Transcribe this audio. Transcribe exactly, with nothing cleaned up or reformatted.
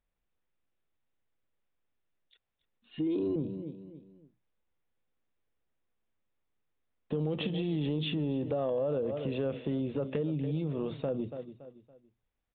Sim, tem um monte de gente da hora que já fez até livro, sabe?